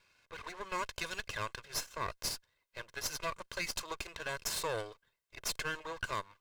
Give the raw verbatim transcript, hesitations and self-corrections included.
But we will not give an account of his thoughts, and this is not the place to look into that soul. Its turn will come,